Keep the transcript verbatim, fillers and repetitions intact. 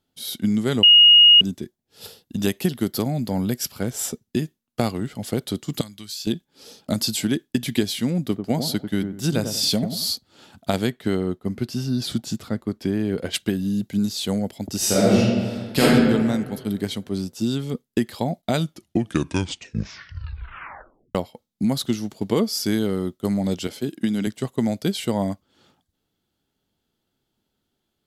une nouvelle réalité. Il y a quelque temps, dans l'Express est paru en fait tout un dossier intitulé « Éducation, de points, ce que dit la science », avec euh, comme petit sous-titre à côté H P I, punition, apprentissage, Carnegie Goldman contre éducation positive, écran, alt, oh catastrophe. Alors, moi ce que je vous propose, c'est, euh, comme on a déjà fait, une lecture commentée sur un,